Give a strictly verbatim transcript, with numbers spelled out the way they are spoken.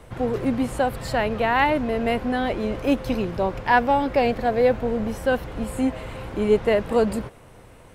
pour Ubisoft Shanghai, mais maintenant il écrit. Donc avant, quand il travaillait pour Ubisoft ici, il était producteur.